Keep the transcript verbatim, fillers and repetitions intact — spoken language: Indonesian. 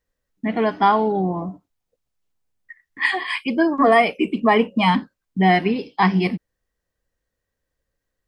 Mereka udah tahu. Itu mulai titik baliknya dari akhir